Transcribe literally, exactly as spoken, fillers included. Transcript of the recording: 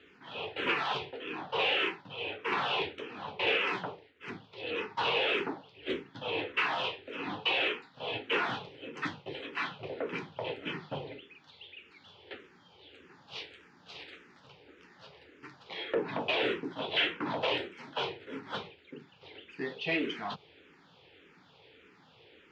See it change now.